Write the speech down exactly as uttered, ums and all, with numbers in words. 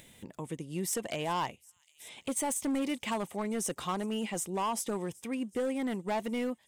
over the use of A I. It's estimated California's economy has lost over three billion dollars in revenue